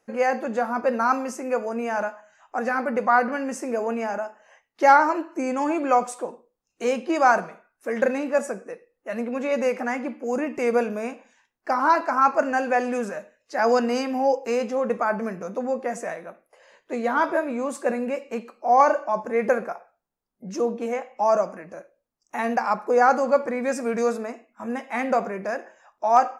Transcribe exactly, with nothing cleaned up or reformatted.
गया है तो जहां पे नाम मिसिंग है वो नहीं आ रहा और जहां पे डिपार्टमेंट मिसिंग है वो नहीं आ रहा। क्या हम तीनों ही ब्लॉक्स को एक ही बार में फिल्टर नहीं कर सकते? यानी कि मुझे ये देखना है कि पूरी टेबल में कहां कहां पर नल वैल्यूज है, चाहे वो नेम हो, एज हो, डिपार्टमेंट हो, तो वो कैसे आएगा? तो यहां पे हम यूज करेंगे एक और ऑपरेटर का, जो कि है और ऑपरेटर। एंड आपको याद होगा प्रीवियस वीडियोस में हमने एंड ऑपरेटर और